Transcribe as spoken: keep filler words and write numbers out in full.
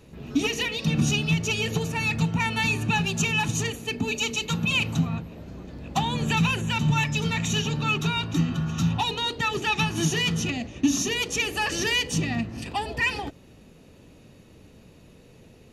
Jeżeli nie przyjmiecie Jezusa jako Pana i Zbawiciela, wszyscy pójdziecie do piekła. On za was zapłacił na krzyżu Golgoty. On oddał za was życie, życie za życie. On tam